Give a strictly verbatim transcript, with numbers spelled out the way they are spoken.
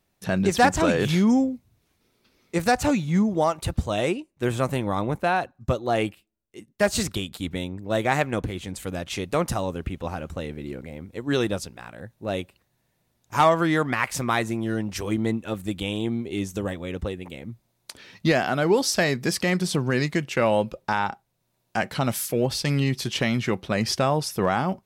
tend if to that's be played. How you, if that's how you want to play, there's nothing wrong with that. But like, that's just gatekeeping. Like, I have no patience for that shit. Don't tell other people how to play a video game. It really doesn't matter. Like, however you're maximizing your enjoyment of the game is the right way to play the game. Yeah, and I will say this game does a really good job at at kind of forcing you to change your play styles throughout.